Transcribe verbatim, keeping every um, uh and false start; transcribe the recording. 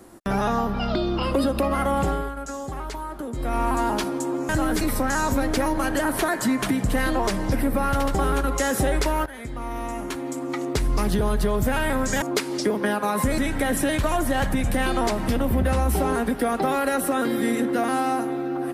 Hoje eu tô marolando numa moto carro. Nós que sonhava que é uma dessa de pequeno. Eu que varou, mano, quer ser igual Neymar. Mas de onde eu venho, e o menorzinho quer ser igual Zé Pequeno. E no fundo ela sabe que eu adoro essa vida.